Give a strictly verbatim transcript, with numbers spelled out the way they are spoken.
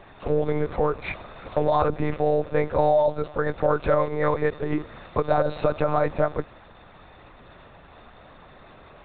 holding the torch. A lot of people think, oh, I'll just bring a torch out and, you know, hit the heat, but that is such a high temperature.